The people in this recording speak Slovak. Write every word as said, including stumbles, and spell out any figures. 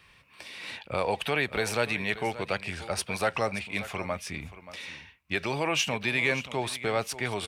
o ktorej prezradím niekoľko takých aspoň základných informácií. Je dlhoročnou dirigentkou spevackého